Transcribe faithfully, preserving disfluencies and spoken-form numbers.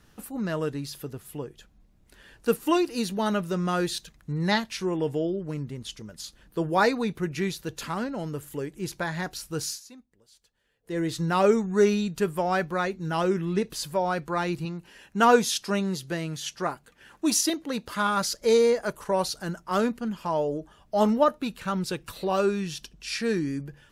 Melodies for the flute. The flute is one of the most natural of all wind instruments. The way we produce the tone on the flute is perhaps the simplest. There is no reed to vibrate, no lips vibrating, no strings being struck. We simply pass air across an open hole on what becomes a closed tube